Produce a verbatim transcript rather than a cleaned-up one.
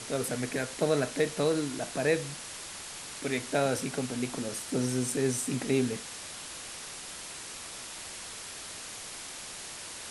O sea, me queda toda la, toda la pared proyectada así con películas. Entonces es, es increíble.